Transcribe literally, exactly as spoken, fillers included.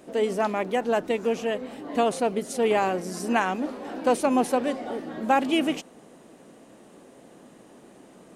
To jest zamagia, dlatego że te osoby, co ja znam, to są osoby bardziej wykształcone.